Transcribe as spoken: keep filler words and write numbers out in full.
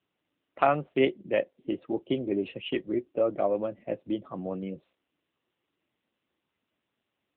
Tan said that his working relationship with the government has been harmonious.